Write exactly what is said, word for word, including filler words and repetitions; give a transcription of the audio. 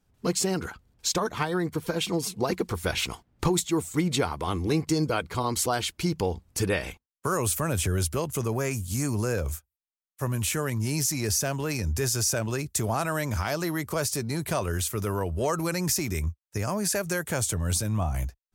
Like Sandra. Start hiring professionals like a professional. Post your free job on linkedin dot com slash people today. Burrow's furniture is built for the way you live. From ensuring easy assembly and disassembly to honoring highly requested new colors for their award-winning seating, they always have their customers in mind.